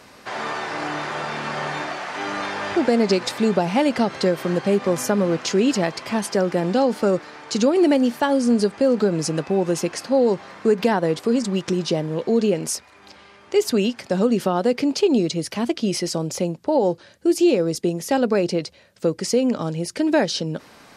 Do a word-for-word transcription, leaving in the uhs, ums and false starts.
Pope Benedict flew by helicopter from the papal summer retreat at Castel Gandolfo to join the many thousands of pilgrims in the Paul the Sixth Hall who had gathered for his weekly general audience. This week, the Holy Father continued his catechesis on Saint Paul, whose year is being celebrated, focusing on his conversion.